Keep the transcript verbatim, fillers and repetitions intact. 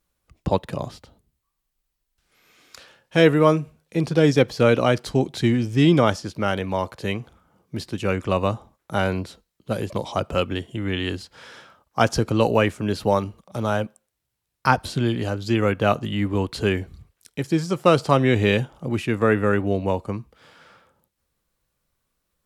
podcast. Hey everyone, in today's episode I talked to the nicest man in marketing, Mister Joe Glover, and that is not hyperbole, he really is. I took a lot away from this one and I absolutely have zero doubt that you will too. If this is the first time you're here, I wish you a very, very warm welcome.